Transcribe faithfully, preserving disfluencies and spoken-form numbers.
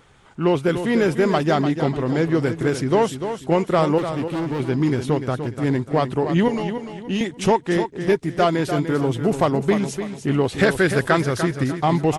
Los Delfines de Miami con promedio de tres y dos contra los Vikingos de Minnesota que tienen cuatro y uno, y choque de titanes entre los Buffalo Bills y los Jefes de Kansas City, ambos